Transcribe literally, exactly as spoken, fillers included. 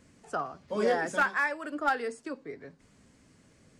So, oh, yeah, yeah so I wouldn't call you stupid.